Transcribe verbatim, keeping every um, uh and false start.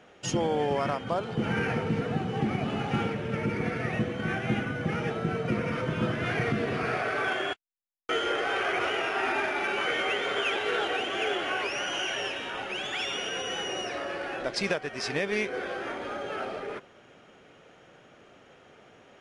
ο Αραμπάλ. Εντάξει, είδατε τι συνέβη.